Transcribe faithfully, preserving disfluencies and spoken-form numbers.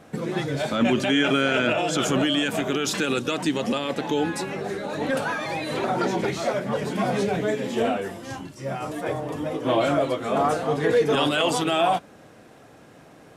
Hij moet weer uh, zijn familie even geruststellen dat hij wat later komt. Nou, hè, Jan Elsenaar.